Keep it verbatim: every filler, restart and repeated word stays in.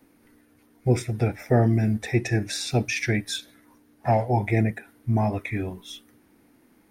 Most of the fermentative substrates are organic molecules.